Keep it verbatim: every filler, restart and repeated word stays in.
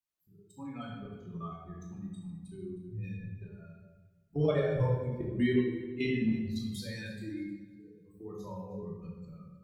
the twenty-ninth of July here, twenty twenty-two, and uh, boy, I hope we can reel in some sanity before it's all over. But